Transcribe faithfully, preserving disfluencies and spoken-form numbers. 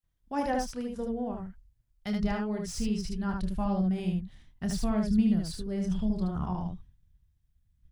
Why dost leave the war? And downward ceased he not to follow main, as far as Minos, who lays hold on all.